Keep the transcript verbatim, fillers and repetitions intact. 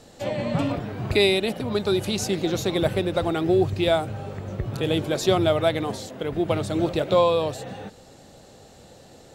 Que en este momento difícil, que yo sé que la gente está con angustia, que la inflación la verdad que nos preocupa, nos angustia a todos,